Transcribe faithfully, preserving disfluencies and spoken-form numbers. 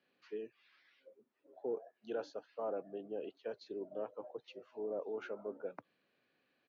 Mbere ko Nyirasafari amenya icyatsi runaka ko kivura uje amugana.